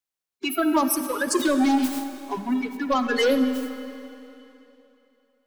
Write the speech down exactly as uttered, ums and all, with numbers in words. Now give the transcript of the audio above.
Tiffin box தொலைச்சிட்டோமே, அம்மா திட்டுவாங்களே.